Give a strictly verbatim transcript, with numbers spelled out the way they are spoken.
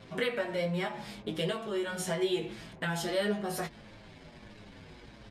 pre-pandemia y que no pudieron salir. La mayoría de los pasajeros